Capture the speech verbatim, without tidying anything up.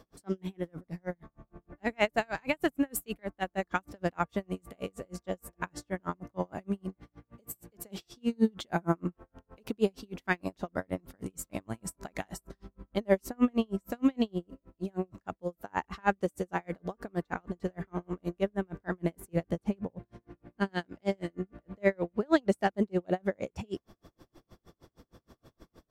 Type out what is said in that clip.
So I'm going to hand it over to her. Okay, so I guess it's no secret that the cost of adoption these days is just astronomical. I mean, it's it's a huge, um, it could be a huge financial burden for these families like us. And there's so many, so many young couples that have this desire to welcome a child into their home and give them a permanent seat at the table. Um, and they're willing to step into whatever it takes